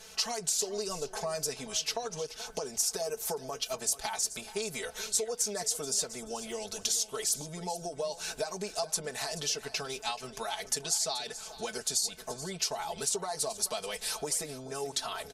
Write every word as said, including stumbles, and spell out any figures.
tried solely on the crimes that he was charged with, but instead for much of his past behavior. So what's next for the seventy-one-year-old disgraced movie mogul? Well, that'll be up to Manhattan District Attorney Alvin Bragg to decide whether to seek a retrial. Mister Bragg's office, by the way, wasting no time